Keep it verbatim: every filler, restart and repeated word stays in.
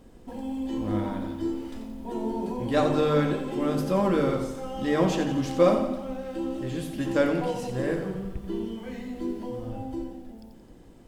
Voilà. On garde pour l'instant le, les hanches, elles ne bougent pas. C'est juste les talons qui se lèvent.